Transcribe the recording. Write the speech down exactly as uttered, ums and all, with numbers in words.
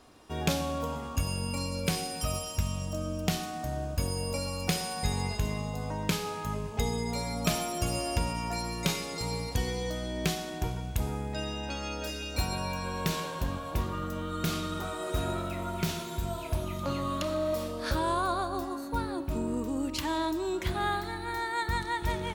好花不常开，